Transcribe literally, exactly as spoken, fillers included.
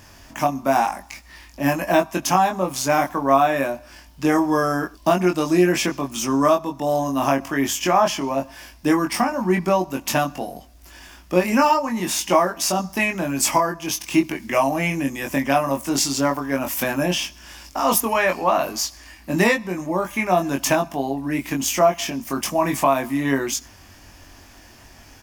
come back. And at the time of Zechariah, there were, under the leadership of Zerubbabel and the high priest Joshua, they were trying to rebuild the temple. But you know how when you start something and it's hard just to keep it going and you think, I don't know if this is ever going to finish? That was the way it was. And they had been working on the temple reconstruction for twenty-five years.